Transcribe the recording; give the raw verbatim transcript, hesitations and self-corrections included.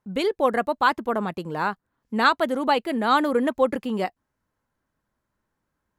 Bill போடுறப்ப பாத்து போட மாட்டீங்களா? நாப்பது ரூபாய்க்கு நானூறுன்னு போட்ருக்கீங்க.